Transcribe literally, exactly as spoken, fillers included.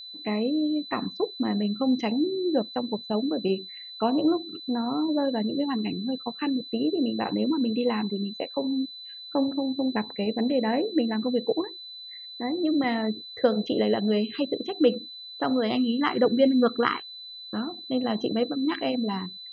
cái cảm xúc mà mình không tránh được trong cuộc sống, bởi vì có những lúc nó rơi vào những cái hoàn cảnh hơi khó khăn một tí thì mình bảo nếu mà mình đi làm thì mình sẽ không không không không gặp cái vấn đề đấy, mình làm công việc cũ ấy. Đấy, nhưng mà thường chị lại là người hay tự trách mình, xong rồi anh ấy lại động viên ngược lại đó, nên là chị mới nhắc em là